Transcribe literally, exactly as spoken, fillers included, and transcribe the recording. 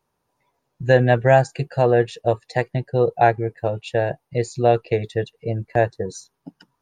The Nebraska College of Technical Agriculture is located in Curtis.